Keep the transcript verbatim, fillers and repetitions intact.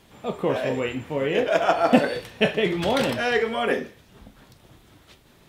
Of course, hey. We're waiting for you. Right. Hey, good morning. Hey, good morning.